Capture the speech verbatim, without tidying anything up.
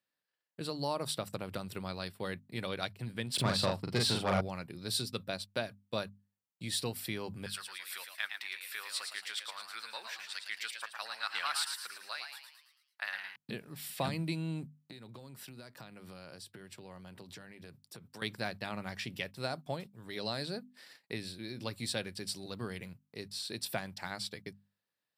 There's a lot of stuff that I've done through my life where, it, you know, it, I convinced myself that this is what I want to do. This is the best bet, but you still feel miserable. You feel empty. It feels like you're just going through the motions, like you're just propelling a husk through life. And finding, you know, going through that kind of a spiritual or a mental journey to to break that down and actually get to that point, realize it, is, like you said, it's it's liberating. It's it's fantastic. It,